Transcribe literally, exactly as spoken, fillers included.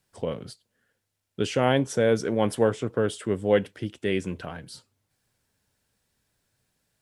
closed. The shrine says it wants worshippers to avoid peak days and times.